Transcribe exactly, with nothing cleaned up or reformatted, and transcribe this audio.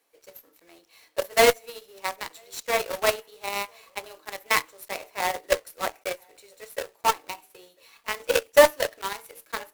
a bit different for me. But for those of you who have naturally straight or wavy hair and your kind of natural state of hair looks like this, which is just sort of quite messy, and it does look nice, it's kind of